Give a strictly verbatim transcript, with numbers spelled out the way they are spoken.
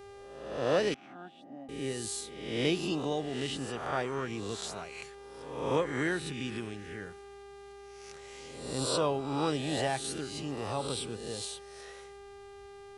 What is making global missions a priority looks like, what we're to be doing here. And so we want to use Acts thirteen to help us with this.